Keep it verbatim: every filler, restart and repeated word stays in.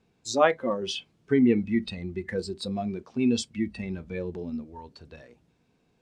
Zycar's premium butane because it's among the cleanest butane available in the world today.